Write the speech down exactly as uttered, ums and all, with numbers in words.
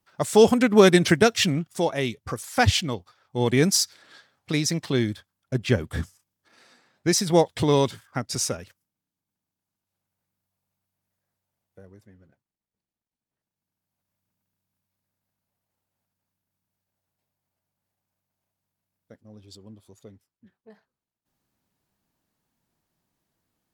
A four hundred word introduction for a professional audience. Please include a joke. This is what Claude had to say. Bear with me a minute. Technology is a wonderful thing.